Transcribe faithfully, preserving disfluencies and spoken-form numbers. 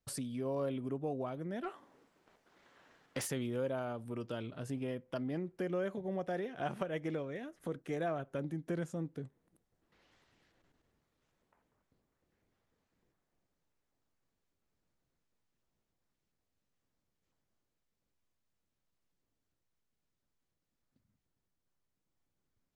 siguió el grupo Wagner, ese video era brutal. Así que también te lo dejo como tarea ah, para que lo veas, porque era bastante interesante.